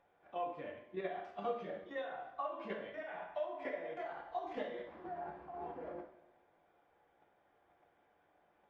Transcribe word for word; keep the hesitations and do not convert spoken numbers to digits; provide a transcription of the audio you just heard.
Okay. Yeah. Okay. Yeah. Okay. Yeah. Okay. Yeah. Okay. Yeah. Okay.